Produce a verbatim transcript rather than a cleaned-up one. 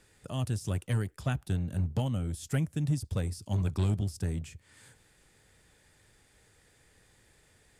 Artists like Eric Clapton and Bono strengthened his place on the global stage.